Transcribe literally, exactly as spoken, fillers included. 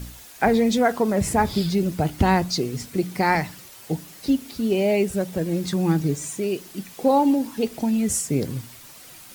A gente vai começar pedindo para a Tati explicar o que, que é exatamente um A V C e como reconhecê-lo.